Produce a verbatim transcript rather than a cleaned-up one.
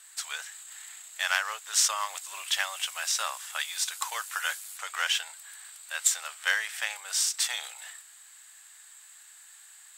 with, and I wrote this song with a little challenge to myself. I used a chord progression that's in a very famous tune.